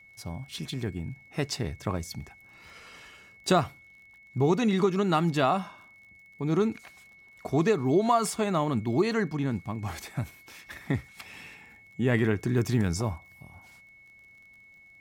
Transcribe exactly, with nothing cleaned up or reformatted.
그래서 실질적인 해체에 들어가 있습니다. 자, 뭐든 읽어주는 남자. 오늘은 고대 로마서에 나오는 노예를 부리는 방법에 대한 이야기를 들려드리면서